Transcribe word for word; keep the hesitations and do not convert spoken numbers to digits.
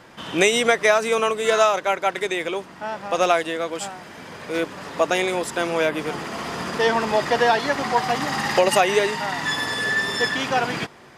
नहीं जी मैं कहा सी उन्होंने कि आधार कार्ड कट के देख लो पता लग जाएगा कुछ ते पता ही नहीं उस टाइम होया कि फिर ते हुण मौके ते आई है कोई पुलिस आई है पुलिस आई है जी ते की कार्रवाई